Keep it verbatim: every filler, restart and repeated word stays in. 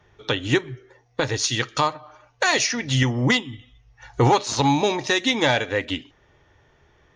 طيب هذا سيقار أشو ديوين بوت زموم ثاقي غار ذاقي